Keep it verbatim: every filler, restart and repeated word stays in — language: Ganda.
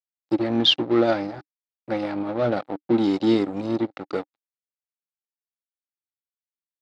erya misubulaaya nga y'amabala okuli eryeru n'eriddugavu.